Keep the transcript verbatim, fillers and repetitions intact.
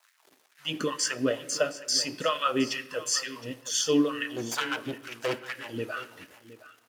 Di conseguenza si trova vegetazione solo nelle zone più protette delle valli.